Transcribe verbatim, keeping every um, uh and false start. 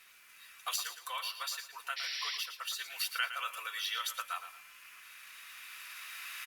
El seu cos va ser portat en cotxe per ser mostrat a la televisió estatal.